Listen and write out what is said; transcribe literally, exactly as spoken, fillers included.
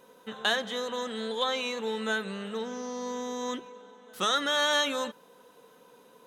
أجر غير ممنون فما يك